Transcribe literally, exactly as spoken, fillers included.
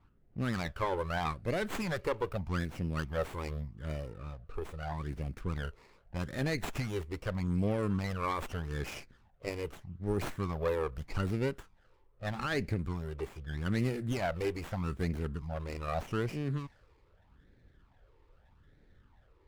I'm not going to call them out, but I've seen a couple complaints from like wrestling uh, uh, personalities on Twitter that N X T is becoming more main roster-ish, and it's worse for the wearer because of it. And I completely disagree. I mean, it, yeah, maybe some of the things are a bit more main roster-ish. Mm-hmm.